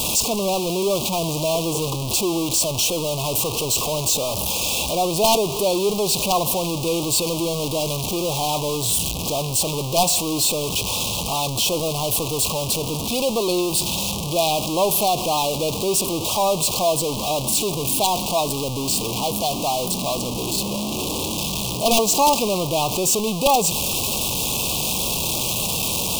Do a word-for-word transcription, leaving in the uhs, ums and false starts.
It's coming out in the New York Times Magazine in two weeks on sugar and high fructose corn syrup. And I was out at uh, University of California, Davis, interviewing a guy named Peter Haber, who's done some of the best research on sugar and high fructose corn syrup. And Peter believes that low-fat diet, that basically carbs cause, uh, excuse me, fat causes obesity. High-fat diets cause obesity. And I was talking to him about this, and he does.